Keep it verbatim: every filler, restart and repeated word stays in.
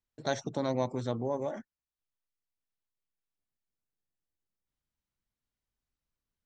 Tá escutando alguma coisa boa agora?